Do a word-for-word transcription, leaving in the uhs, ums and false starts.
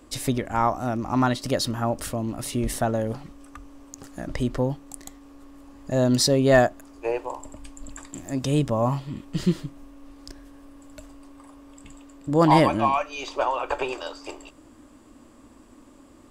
to figure it out. Um, I managed to get some help from a few fellow uh, people. Um, so yeah. Gay bar. A gay bar. One oh hit. Oh my god, you smell like a penis.